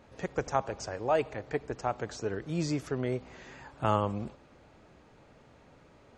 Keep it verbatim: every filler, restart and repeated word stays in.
pick the topics I like. I pick the topics that are easy for me. Um,